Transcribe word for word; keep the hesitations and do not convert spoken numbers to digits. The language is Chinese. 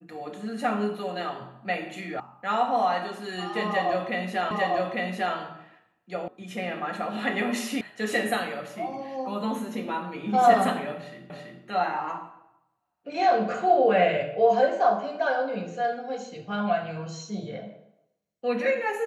多，就是像是做那种美剧啊，然后后来就是渐渐就偏向，渐渐就偏向有以前也蛮喜欢玩游戏，就线上游戏，国中时期蛮迷线上游戏，对啊。你很酷哎，我很少听到有女生会喜欢玩游戏耶。我觉得应该是